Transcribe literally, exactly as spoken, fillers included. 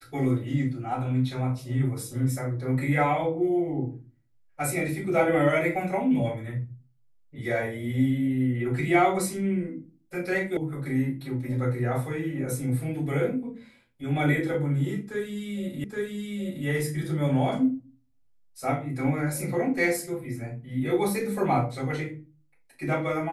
colorido, nada muito chamativo, assim, sabe? Então eu queria algo. Assim, a dificuldade maior era encontrar um nome, né? E aí eu queria algo assim. Tanto é que o que eu, criei, que eu pedi para criar foi assim, um fundo branco e uma letra bonita e, e, e é escrito o meu nome, sabe? Então, assim, foram testes que eu fiz, né? E eu gostei do formato, só que eu achei que dá para dar uma